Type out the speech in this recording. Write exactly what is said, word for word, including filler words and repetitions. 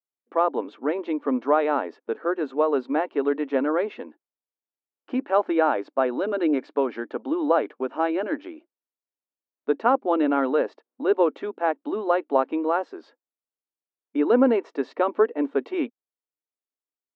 Problems ranging from dry eyes that hurt as well as macular degeneration. Keep healthy eyes by limiting exposure to blue light with high energy. The top one in our list, Livo two pack Blue Light Blocking Glasses. Eliminates discomfort and fatigue.